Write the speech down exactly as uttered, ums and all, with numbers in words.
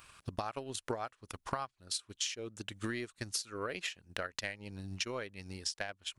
The bottle was brought with a promptness which showed the degree of consideration D'Artagnan enjoyed in the establishment.